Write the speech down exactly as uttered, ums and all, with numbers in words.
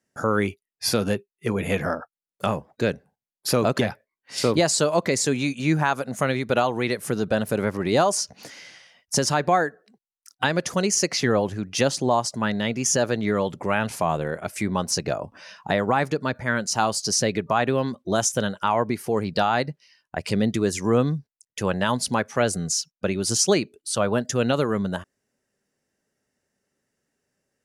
hurry so that it would hit her. Oh, good. So, okay. Yeah. So, yeah. So, okay. So you, you have it in front of you, but I'll read it for the benefit of everybody else. It says, "Hi, Bart. I'm a twenty-six-year-old who just lost my ninety-seven-year-old grandfather a few months ago. I arrived at my parents' house to say goodbye to him less than an hour before he died. I came into his room to announce my presence, but he was asleep, so I went to another room in the house.